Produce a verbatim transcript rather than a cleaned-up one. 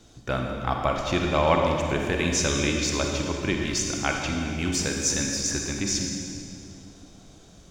a partir da ordem de preferência legislativa prevista, artigo mil setecentos e setenta e cinco.